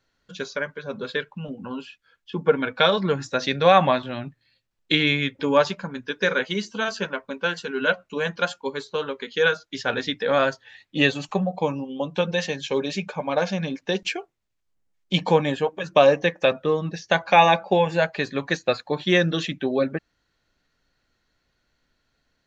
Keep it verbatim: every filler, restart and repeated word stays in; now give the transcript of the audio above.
ya están empezando a hacer como unos supermercados, los está haciendo Amazon. Y tú básicamente te registras en la cuenta del celular, tú entras, coges todo lo que quieras y sales y te vas. Y eso es como con un montón de sensores y cámaras en el techo. Y con eso pues va detectando dónde está cada cosa, qué es lo que estás cogiendo, si tú vuelves